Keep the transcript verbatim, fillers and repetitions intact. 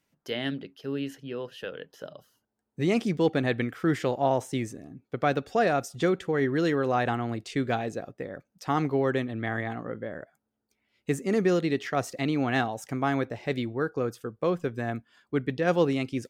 damned Achilles heel showed itself. The Yankee bullpen had been crucial all season, but by the playoffs, Joe Torre really relied on only two guys out there, Tom Gordon and Mariano Rivera. His inability to trust anyone else, combined with the heavy workloads for both of them, would bedevil the Yankees'